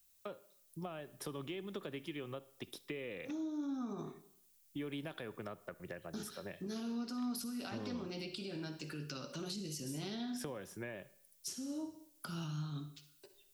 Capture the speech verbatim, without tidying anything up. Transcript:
まあそのゲームとかできるようになってきて、うん、より仲良くなったみたいな感じですかね。なるほど、そういう相手もね、うん、できるようになってくると楽しいですよね。そうですね。そうか。